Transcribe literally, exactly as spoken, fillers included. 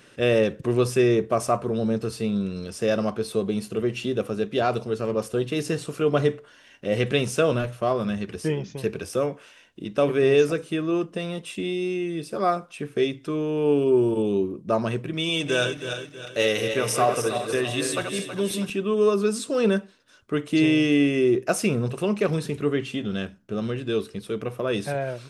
É, por você passar por um momento assim, você era uma pessoa bem extrovertida, fazia piada, conversava bastante, aí você sofreu uma rep- é, repreensão, né, que fala, né, repress- Sim, sim. repressão, e talvez Repreensão. aquilo tenha te, sei lá, te feito dar uma reprimida, é, repensar outra vez o que você agisse, só que num sentido às vezes ruim, né? Sim. Porque, assim, não tô falando que é ruim ser introvertido, né? Pelo amor de Deus, quem sou eu pra falar isso?